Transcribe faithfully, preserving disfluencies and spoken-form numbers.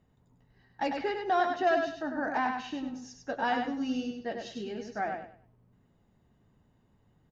I could not judge for her actions, but I believe that she is right.